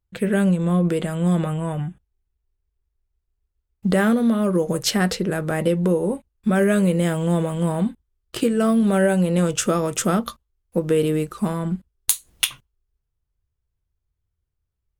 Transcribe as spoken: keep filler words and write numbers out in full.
ki rangi ma obedo angom angom. Dano ma oruko cati labade bor ma rangine angom angom ki long ma rangine ocwak ocwak obedo i wi kom.